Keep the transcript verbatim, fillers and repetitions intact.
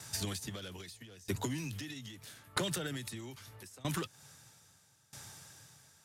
Saison estivale à Bressuire et ses communes déléguées. Quant à la météo, c'est simple.